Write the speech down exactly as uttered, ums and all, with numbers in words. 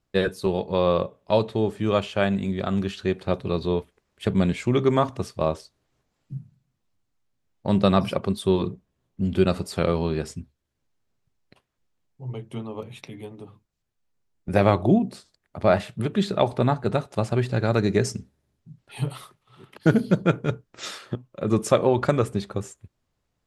der jetzt so äh, Autoführerschein irgendwie angestrebt hat oder so. Ich habe meine Schule gemacht, das war's. Und dann habe ich ab und zu einen Döner für zwei Euro gegessen. Und McDöner war echt Legende. Der war gut, aber ich habe wirklich auch danach gedacht, was habe ich da gerade gegessen? Ja. Also zwei Euro kann das nicht kosten.